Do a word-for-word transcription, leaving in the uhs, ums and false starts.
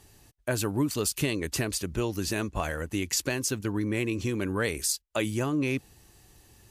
As a ruthless king attempts to build his empire at the expense of the remaining human race, a young ape